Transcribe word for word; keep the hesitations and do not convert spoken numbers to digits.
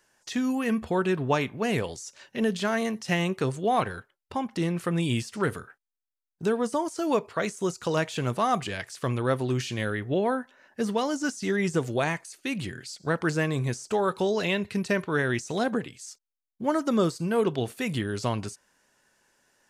two imported white whales in a giant tank of water pumped in from the East River. There was also a priceless collection of objects from the Revolutionary War, as well as a series of wax figures representing historical and contemporary celebrities. One of the most notable figures on display.